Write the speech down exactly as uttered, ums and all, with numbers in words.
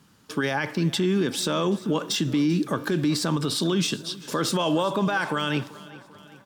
reacting to? If so, what should be or could be some of the solutions? First of all, welcome back, Ronnie.